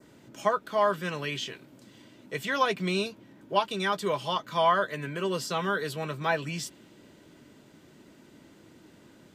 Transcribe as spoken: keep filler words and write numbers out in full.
Park car ventilation. If you're like me, walking out to a hot car in the middle of summer is one of my least